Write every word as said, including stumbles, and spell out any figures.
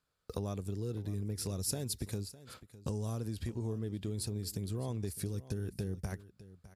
a lot of validity, and it makes a lot of sense, because a lot of these people who are maybe doing some of these things wrong, they feel like they're they're back